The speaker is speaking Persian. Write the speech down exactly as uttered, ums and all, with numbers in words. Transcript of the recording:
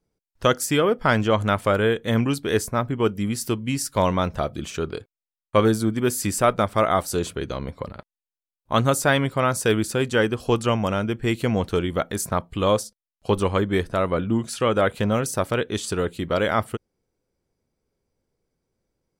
تاکسیاب پنجاه نفره امروز به اسنپی با دویست و بیست کارمند تبدیل شده و به زودی به سیصد نفر افزایش پیدا می‌کنند. آنها سعی می‌کنند سرویس‌های جدید خود را مانند پیک موتوری و اسنپ پلاس، خودروهای بهتر و لوکس را در کنار سفر اشتراکی برای افراد